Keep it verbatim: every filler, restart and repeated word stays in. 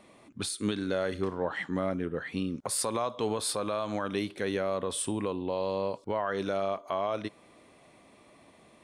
बिस्मिल्लाहिर्रहमानिर्रहीम। अस्सलातु वस्सलामु अलैका या रसूल अल्लाह व अला आलि